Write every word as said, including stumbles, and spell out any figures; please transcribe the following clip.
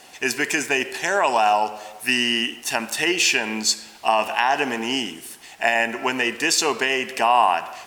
is because they parallel the temptations of Adam and Eve. And when they disobeyed God,